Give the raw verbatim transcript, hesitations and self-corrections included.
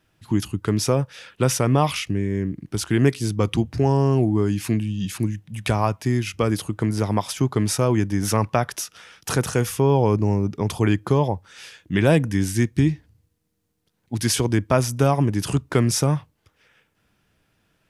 ou les trucs comme ça. Là, ça marche, mais parce que les mecs, ils se battent au poing, ou euh, ils font, du, ils font du, du karaté, je sais pas, des trucs comme des arts martiaux, comme ça, où il y a des impacts très très forts dans, entre les corps. Mais là, avec des épées, où t'es sur des passes d'armes et des trucs comme ça,